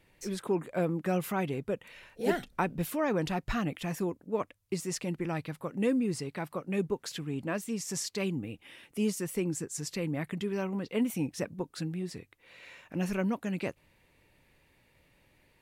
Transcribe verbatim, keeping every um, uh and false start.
It was called um, Girl Friday. But yeah. the, I, before I went, I panicked. I thought, what is this going to be like? I've got no music. I've got no books to read. And as these sustain me, these are the things that sustain me. I can do without almost anything except books and music. And I thought, I'm not going to get